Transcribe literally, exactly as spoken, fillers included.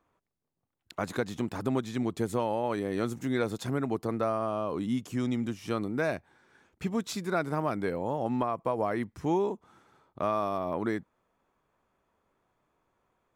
아직까지 좀 다듬어지지 못해서 예, 연습 중이라서 참여를 못한다. 이 기우님도 주셨는데 피부치들한테 하면 안 돼요. 엄마, 아빠, 와이프, 아 우리